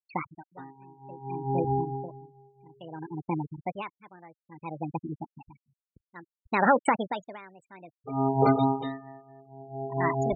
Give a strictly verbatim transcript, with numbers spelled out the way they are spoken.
Gotcha. Don't, don't, they, they, they say it on, on a semi. So if you have, have one of those kind of pedals, then definitely get that. Um, now the whole track is based around this kind of uh, sort of